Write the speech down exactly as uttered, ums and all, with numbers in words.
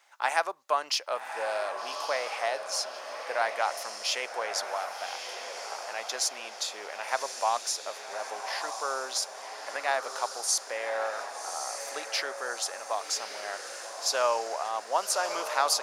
I have a bunch of the Weequay heads that I got from Shapeways a while back. And I just need to, and I have a box of Rebel Troopers. I think I have a couple spare uh, Fleet Troopers in a box somewhere. So um, once I move house